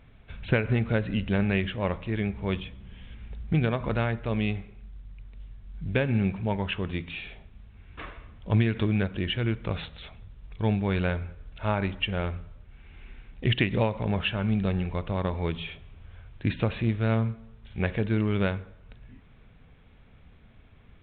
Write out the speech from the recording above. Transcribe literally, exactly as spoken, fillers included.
Szeretnénk, ha ez így lenne, és arra kérünk, hogy minden akadályt, ami bennünk magasodik a méltó ünneplés előtt, azt rombolj le, háríts el, és tégy alkalmassá mindannyiunkat arra, hogy tiszta szívvel, neked örülve,